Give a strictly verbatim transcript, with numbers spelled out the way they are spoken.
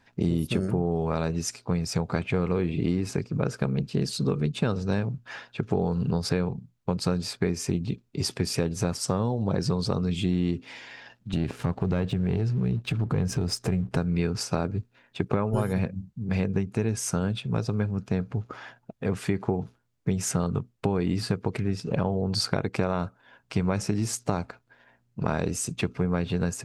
E, Uhum. tipo, ela disse que conheceu um cardiologista que basicamente estudou vinte anos, né? Tipo, não sei quantos anos de especi- de especialização, mais uns anos de, de faculdade mesmo, e, tipo, ganha seus trinta mil, sabe? Tipo, é uma re- Uhum. renda interessante, mas ao mesmo tempo eu fico pensando, pô, isso é porque ele é um dos caras que ela, que mais se destaca. Mas, tipo, imagina